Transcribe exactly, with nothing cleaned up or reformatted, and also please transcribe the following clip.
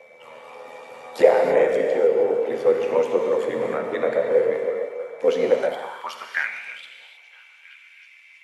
Και ανέβηκε ο πληθωρισμός των τροφίμων αντί να κατέβει. Πώς γίνεται αυτό, πώς το κάνει?